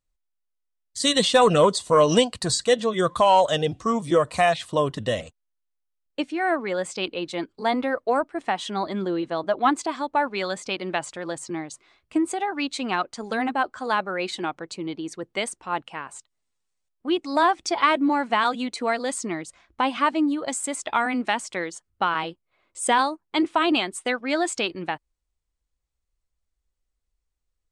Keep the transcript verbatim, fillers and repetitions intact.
See the show notes for a link to schedule your call and improve your cash flow today. If you're a real estate agent, lender, or professional in Louisville that wants to help our real estate investor listeners, consider reaching out to learn about collaboration opportunities with this podcast. We'd love to add more value to our listeners by having you assist our investors buy, sell, and finance their real estate investments.